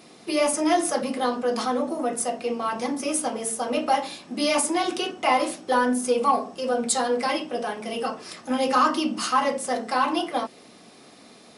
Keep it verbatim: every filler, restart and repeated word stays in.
BSNL सभी ग्राम प्रधानों को व्हाट्सएप के माध्यम से समय समय पर बीएसएनएल के टैरिफ प्लान सेवाओं एवं जानकारी प्रदान करेगा। उन्होंने कहा कि भारत सरकार ने ग्राम